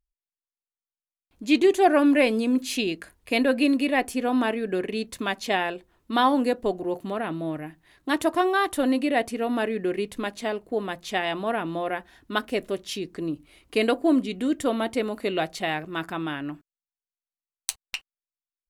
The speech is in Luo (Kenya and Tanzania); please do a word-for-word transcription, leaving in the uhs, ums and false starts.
Ji duto romre e nyim chik kendo gin gi ratiro mar yudo rit machal maonge pogruok moro amora. Ng'ato ka ng'ato nigi ratiro mar yudo rit machal kuom achaya moro amora maketho chikni, kendo kuom ji duto matemo kelo achaya ma kamano.